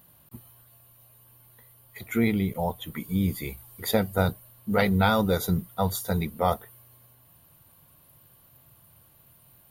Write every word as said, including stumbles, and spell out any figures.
It really ought to be easy, except that right now there's an outstanding bug.